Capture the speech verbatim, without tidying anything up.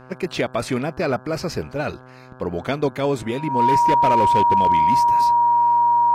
Parque Chiapasionate a la Plaza Central, provocando caos vial y molestia para los automovilistas.